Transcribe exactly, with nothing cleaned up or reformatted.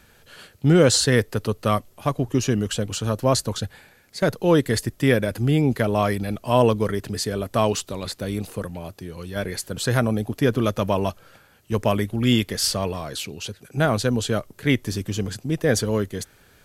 Myös se, että tota, hakukysymykseen, kun sä saat vastauksen, sä et oikeasti tiedä, että minkälainen algoritmi siellä taustalla sitä informaatiota on järjestänyt. Sehän on niin kuin tietyllä tavalla jopa niin kuin liikesalaisuus. Että nämä on semmoisia kriittisiä kysymyksiä, että miten se oikeasti